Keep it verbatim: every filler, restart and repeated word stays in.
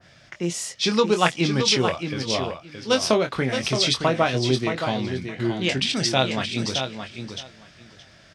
This, she's a little this, bit like immature, like immature as, well. as well. Let's talk about Queen Anne, because she's played by Olivia Colman, who traditionally started in like English.